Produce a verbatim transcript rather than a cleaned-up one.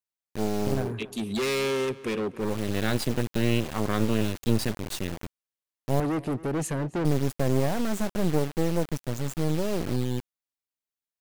por equis ye, pero por lo general siempre estoy ahorrando el quince por ciento. Oye, qué interesante, me gustaría más aprender de lo que estás haciendo y